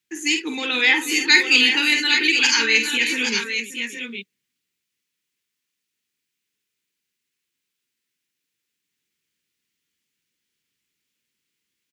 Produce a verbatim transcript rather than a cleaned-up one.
Sí, como lo ve así tranquilito viendo la película, a ver si hace lo mismo. A ver si hace lo mismo.